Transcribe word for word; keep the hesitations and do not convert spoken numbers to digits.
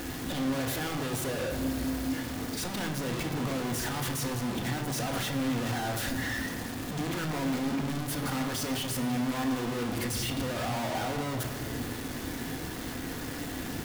And what I found is that sometimes like people go to these conferences and you have this opportunity to have deeper, more meaningful conversations than you normally would because people are all out of